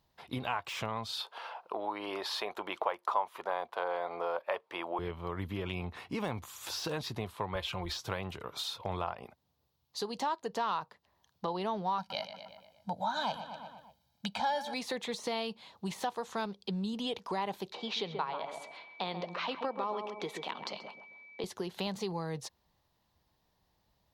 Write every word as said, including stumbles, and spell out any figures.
In actions, we seem to be quite confident and uh, happy with revealing even f- sensitive information with strangers online. So we talk the talk, but we don't walk it. But why? Because researchers say we suffer from immediate gratification bias and hyperbolic discounting. Basically, fancy words